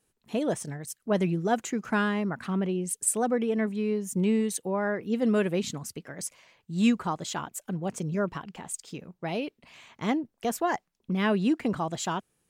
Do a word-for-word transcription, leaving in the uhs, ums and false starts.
Hey, listeners, whether you love true crime or comedies, celebrity interviews, news, or even motivational speakers, you call the shots on what's in your podcast queue, right? And guess what? Now you can call the shots